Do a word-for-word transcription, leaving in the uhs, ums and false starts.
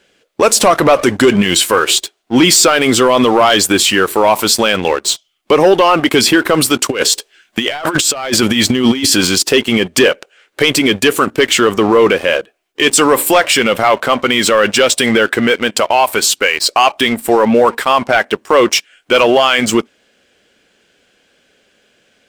Let's talk about the good news first. Lease signings are on the rise this year for office landlords. But hold on, because here comes the twist. The average size of these new leases is taking a dip, painting a different picture of the road ahead. It's a reflection of how companies are adjusting their commitment to office space, opting for a more compact approach that aligns with